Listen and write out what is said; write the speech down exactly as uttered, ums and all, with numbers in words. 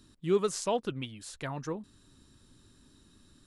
You have assaulted me, you scoundrel!